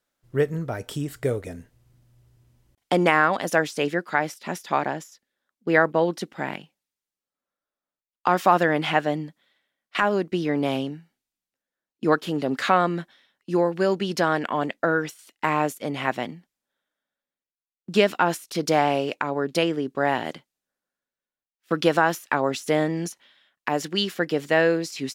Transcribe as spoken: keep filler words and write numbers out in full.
Written by Keith Gogan. And now, as our Savior Christ has taught us, we are bold to pray. Our Father in heaven, hallowed be your name. Your kingdom come, your will be done on earth as in heaven. Give us today our daily bread. Forgive us our sins, as we forgive those who